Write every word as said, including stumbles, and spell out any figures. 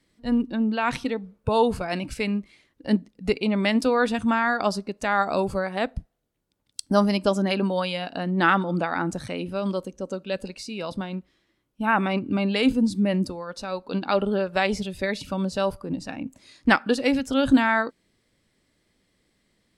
een, een laagje erboven. En ik vind een, de Inner Mentor, zeg maar, als ik het daarover heb, dan vind ik dat een hele mooie uh, naam om daaraan te geven. Omdat ik dat ook letterlijk zie als mijn, ja, mijn, mijn levensmentor. Het zou ook een oudere, wijzere versie van mezelf kunnen zijn. Nou, dus even terug naar